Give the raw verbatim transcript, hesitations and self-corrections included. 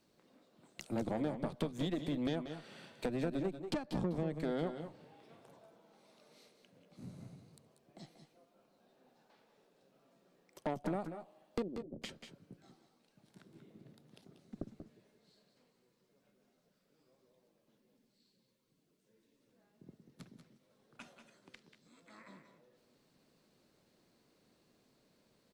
La grand-mère par Tocqueville, et puis une mère qui a déjà donné quatre-vingts cœurs. En plat et bouche.